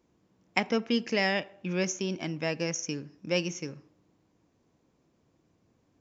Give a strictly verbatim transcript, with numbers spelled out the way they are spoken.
Atopiclair Eucerin and Vagisil